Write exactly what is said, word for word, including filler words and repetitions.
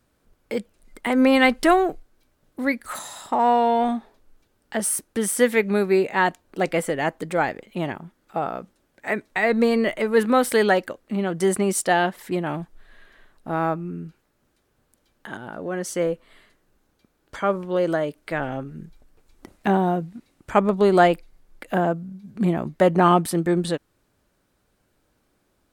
it, I mean, I don't recall a specific movie at, like I said, at the drive-in, you know. Uh, I, I mean, it was mostly like, you know, Disney stuff, you know. Um, uh, I want to say probably like, um, uh, probably like, uh, you know, Bed Knobs and Brooms.